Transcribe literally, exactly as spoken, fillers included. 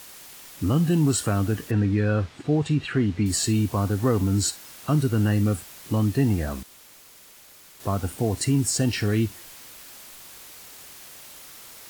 London was founded in the year forty-three B C by the Romans under the name of Londinium. By the fourteenth century,